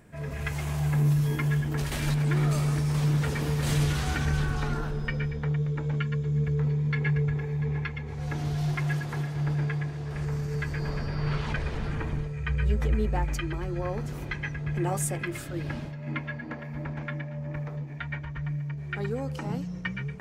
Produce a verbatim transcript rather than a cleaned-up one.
You get me back to my world, and I'll set you free. Are you okay?